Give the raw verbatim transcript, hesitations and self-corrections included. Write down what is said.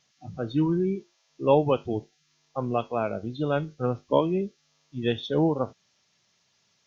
Afegiu-hi l'ou batut, amb la clara vigilant que no es cogui i deixeu-ho refredar.